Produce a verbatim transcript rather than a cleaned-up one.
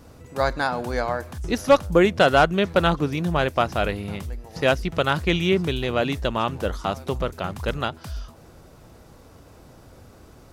Right now we are... इस वक्त बड़ी तादाद में पनाह गुज़ीन हमारे पास आ रहे हैं। सियासी पनाह के लिए मिलने वाली तमाम दरखास्तों पर काम करना